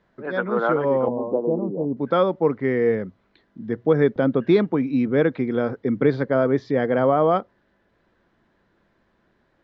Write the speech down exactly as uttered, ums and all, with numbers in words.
¿Qué anuncio, qué anuncio, diputado? Porque después de tanto tiempo y, y ver que la empresa cada vez se agravaba,